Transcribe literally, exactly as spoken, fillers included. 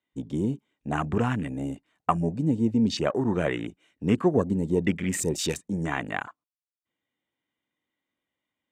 Ningĩ, na mbura nene, amu nginyagia ithimi cia ũrugarĩ nĩ ikũgwa nginyagia degree Celsius inyanya.